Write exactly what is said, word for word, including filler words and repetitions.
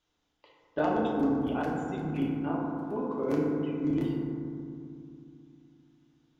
Damit wurden die einstigen Gegner Kurköln und Jülich.